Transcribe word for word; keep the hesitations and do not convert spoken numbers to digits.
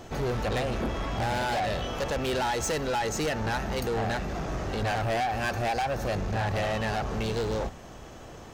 คือมันจะไม่ก็จะมีลายเส้นลายเสี้ยนนะให้ดูนะนี่นะแท้งาแท้ร้อยเปอร์เซ็นต์งาแท้นะครับนี่คือ